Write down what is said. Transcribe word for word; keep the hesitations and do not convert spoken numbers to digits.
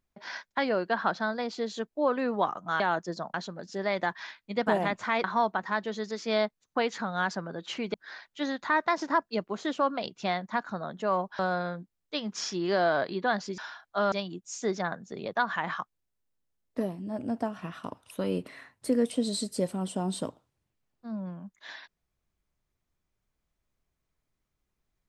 它有一个好像类似是过滤网啊这种啊什么之类的，你得把它对，拆，然后把它就是这些灰尘啊什么的去掉。就是它，但是它也不是说每天，它可能就嗯、定期的一段时间呃一次这样子，也倒还好。对，那那倒还好，所以这个确实是解放双手。嗯。